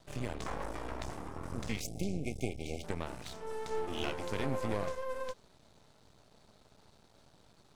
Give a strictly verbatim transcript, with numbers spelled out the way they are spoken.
Ciencia. Distínguete de los demás. La diferencia